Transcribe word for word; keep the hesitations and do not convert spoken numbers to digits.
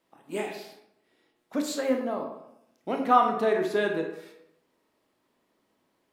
Yes. Quit saying no. One commentator said that